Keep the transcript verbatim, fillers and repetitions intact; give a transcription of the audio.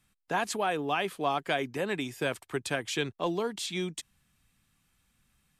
That's why LifeLock Identity Theft Protection alerts you to